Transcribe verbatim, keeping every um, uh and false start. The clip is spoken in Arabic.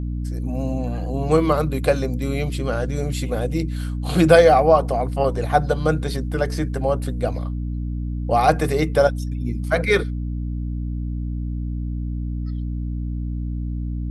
ومهم عنده يكلم دي ويمشي مع دي ويمشي مع دي ويضيع وقته على الفاضي لحد ما انت شلت لك ست مواد في الجامعة وقعدت تعيد ثلاث سنين، فاكر؟